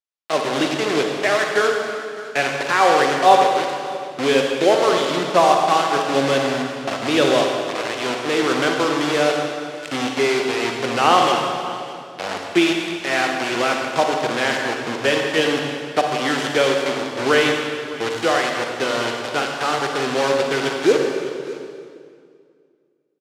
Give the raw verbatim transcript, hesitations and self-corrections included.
of leading with character and empowering others with former Utah Congresswoman uh, Mia Love. You may remember Mia. She gave a phenomenal speech at the last Republican National Convention a couple of years ago. It was great. We're sorry that uh, it's not Congress anymore, but there's a good